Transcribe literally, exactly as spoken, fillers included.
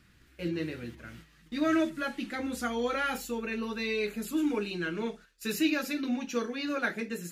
el Nene Beltrán. Y bueno, platicamos ahora sobre lo de Jesús Molina, ¿no? Se sigue haciendo mucho ruido, la gente se